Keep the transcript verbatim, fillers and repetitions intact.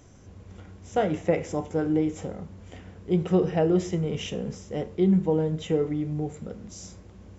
side effects of the latter include hallucinations and involuntary movements